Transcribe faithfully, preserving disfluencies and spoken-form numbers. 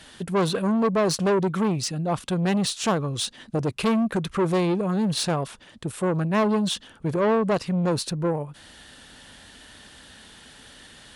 It was only by slow degrees and after many struggles that the king could prevail on himself to form an alliance with all that he most abhorred.